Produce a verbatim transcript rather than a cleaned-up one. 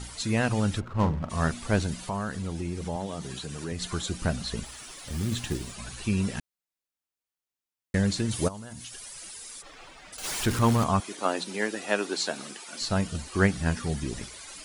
Seattle and Tacoma are at present far in the lead of all others in the race for supremacy, and these two are keen appearances well matched. Tacoma occupies near the head of the sound, a site of great natural beauty.